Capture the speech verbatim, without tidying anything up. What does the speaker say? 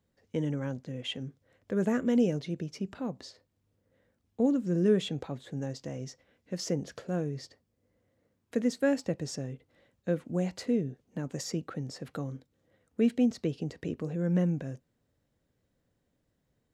in and around Lewisham, there were that many L G B T pubs. All of the Lewisham pubs from those days have since closed. For this first episode of Where To Now the Sequins Have Gone, we've been speaking to people who remember.